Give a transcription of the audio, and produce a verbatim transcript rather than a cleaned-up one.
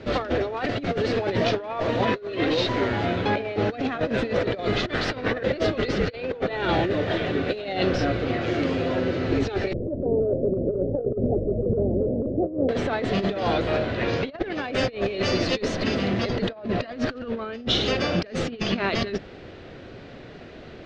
park, and a lot of people just want to drop on the leash. And what happens is the dog trips over. This will just dangle down, and he's not going to trip over the size of the dog. The other nice thing is, is just if the dog does go to lunge, does see a cat, does